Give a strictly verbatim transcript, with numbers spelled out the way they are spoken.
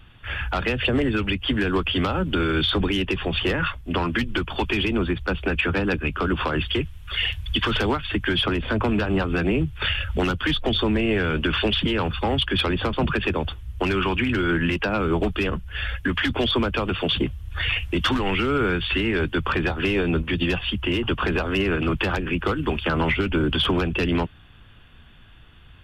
a réaffirmé les objectifs de la loi climat de sobriété foncière dans le but de protéger nos espaces naturels, agricoles ou forestiers. Ce qu'il faut savoir, c'est que sur les cinquante dernières années, on a plus consommé de foncier en France que sur les cinq cents précédentes. On est aujourd'hui l'État européen le plus consommateur de foncier. Et tout l'enjeu, c'est de préserver notre biodiversité, de préserver nos terres agricoles. Donc il y a un enjeu de, de souveraineté alimentaire.